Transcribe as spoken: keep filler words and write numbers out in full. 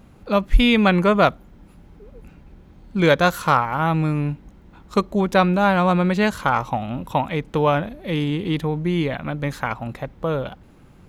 แล้วพี่มันก็แบบเหลือแต่ขามึงคือกูจำได้นะว่ามันไม่ใช่ขาของของไอตัวไอไอโทบี้อ่ะมันเป็นขาของแคทเปอร์อ่ะ